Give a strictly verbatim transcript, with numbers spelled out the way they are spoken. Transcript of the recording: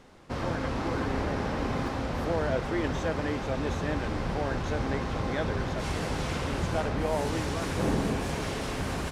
Four, uh, three and seven eighths on this end and four and seven eighths on the other or something. It's got to be all rerun.